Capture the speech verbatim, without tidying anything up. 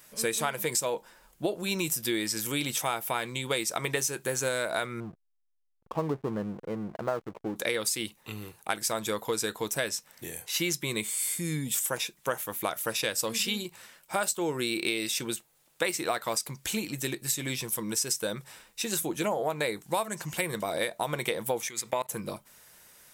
So he's trying to think. So what we need to do is is really try to find new ways. I mean, there's a there's a um, congresswoman in America called A O C, mm-hmm. Alexandria Ocasio-Cortez. Yeah, she's been a huge fresh breath of like fresh air. So mm-hmm. she, her story is she was basically like us, completely disillusioned from the system. She just thought, you know what, one day rather than complaining about it, I'm gonna get involved. She was a bartender.